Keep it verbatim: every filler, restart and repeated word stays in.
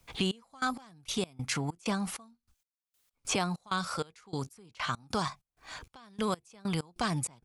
梨花万片逐江风。江花何处最长断？半落江流半在